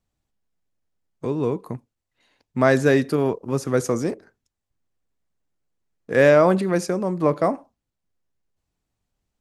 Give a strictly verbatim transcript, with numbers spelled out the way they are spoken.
Ô, louco. Mas aí tu, você vai sozinho? É, onde que vai ser o nome do local?